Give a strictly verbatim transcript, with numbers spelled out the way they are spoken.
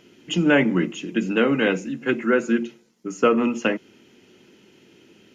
In Norwegian language it is known as Ipedresit, the southern sanctuary.